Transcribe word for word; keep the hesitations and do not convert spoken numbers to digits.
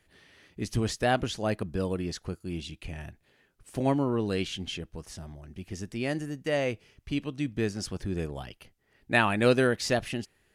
is to establish likability as quickly as you can. Form a relationship with someone, because at the end of the day, people do business with who they like. Now, I know there are exceptions.